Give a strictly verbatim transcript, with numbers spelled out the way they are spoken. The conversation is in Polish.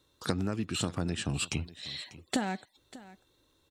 W Skandynawii piszą fajne książki. Tak, tak.